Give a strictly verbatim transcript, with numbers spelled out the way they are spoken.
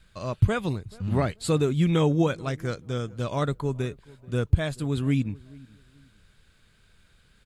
uh, prevalence. Right. So that you know what, like uh, the, the article that the pastor was reading.